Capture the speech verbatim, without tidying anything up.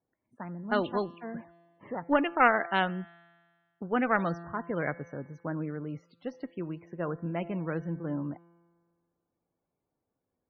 Simon Winchester. Oh, well, yeah. One of our um, one of our most popular episodes is one we released just a few weeks ago with Megan Rosenblum.